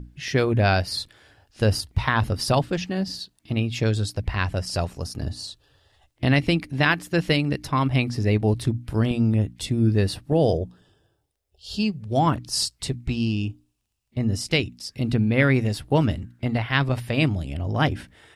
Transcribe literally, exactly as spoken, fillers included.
showed us this path of selfishness, and he shows us the path of selflessness. And I think that's the thing that Tom Hanks is able to bring to this role. He wants to be in the States and to marry this woman and to have a family and a life.